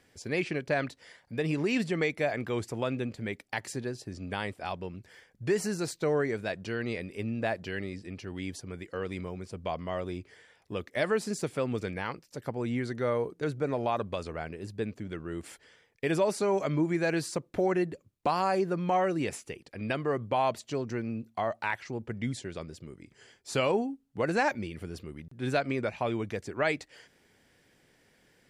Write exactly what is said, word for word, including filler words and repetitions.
assassination attempt. And then he leaves Jamaica and goes to London to make Exodus, his ninth album. This is a story of that journey, and in that journey is interweaved some of the early moments of Bob Marley. Look, ever since the film was announced a couple of years ago, there's been a lot of buzz around it. It's been through the roof. It is also a movie that is supported by the Marley estate. A number of Bob's children are actual producers on this movie. So what does that mean for this movie? Does that mean that Hollywood gets it right?